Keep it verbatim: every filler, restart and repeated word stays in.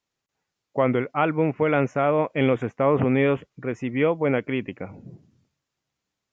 Cuando el álbum fue lanzado en los Estados Unidos recibió buena crítica.